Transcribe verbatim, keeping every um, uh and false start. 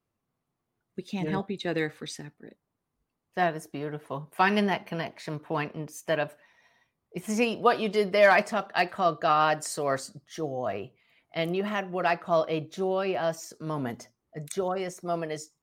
We can't Yeah. help each other if we're separate. That is beautiful. Finding that connection point instead of see what you did there. I talk. I call God source joy, and you had what I call a joyous moment. A joyous moment is